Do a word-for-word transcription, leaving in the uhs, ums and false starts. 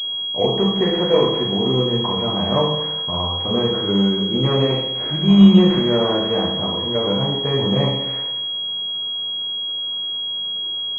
어떻게 찾아올지 모르는 거잖아요. 어, 저는 그 인연의 길이는 중요하지 않다고 생각을 하기 때문에